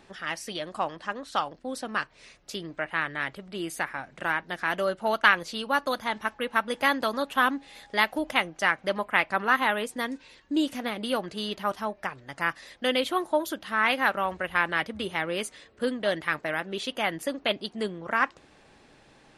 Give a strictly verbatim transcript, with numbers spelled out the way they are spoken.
หาเสียงของทั้งสองผู้สมัครชิงประธานาธิบดีสหรัฐนะคะโดยโพลต่างชี้ว่าตัวแทนพรรครีพับลิกันโดนัลด์ทรัมป์และคู่แข่งจากเดโมแครตคัมลาแฮร์ริสนั้นมีคะแนนนิยมที่เท่าๆกันนะคะโดยในช่วงโค้งสุดท้ายค่ะรองประธานาธิบดีแฮร์ริสเพิ่งเดินทางไปรัฐมิชิแกนซึ่งเป็นอีกหนึ่งรัฐ